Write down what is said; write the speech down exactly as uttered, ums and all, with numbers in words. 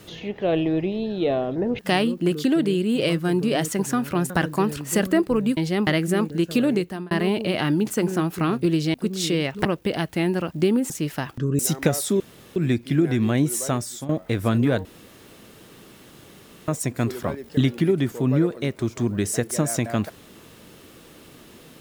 sucre, le riz, euh, même... Caille, le kilo de riz est vendu à cinq cents francs. Par contre, certains produits gingembre, par exemple, le kilo de tamarin est à mille cinq cents francs et le gingembre coûte cher. On peut atteindre deux mille C F A. Sikasso, le kilo de maïs Sanson est vendu à cent cinquante francs. Le kilo de fonio est autour de sept cent cinquante francs.